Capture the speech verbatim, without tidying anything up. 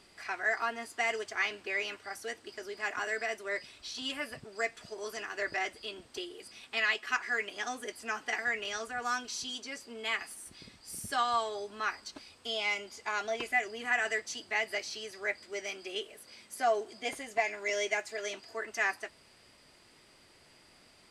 cover on this bed, which I'm very impressed with, because we've had other beds where she has ripped holes in other beds in days, and I cut her nails. It's not that her nails are long, she just nests so much. And um, like I said, we've had other cheap beds that she's ripped within days. So this has been really, that's really important to us to